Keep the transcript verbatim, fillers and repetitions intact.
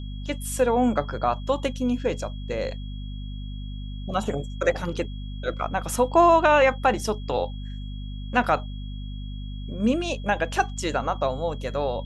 結する音楽が圧倒的に増えちゃって、話がそこで完結するか、なんかそこがやっぱりちょっと、なんか耳、なんかキャッチーだなとは思うけど、